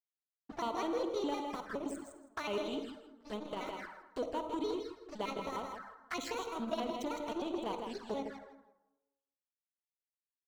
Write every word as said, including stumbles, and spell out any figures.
बाबांनी तिला कापूस, पायरी, रंगा, तोकापुरी, दांडा अशा आंब्याच्या अनेक जाती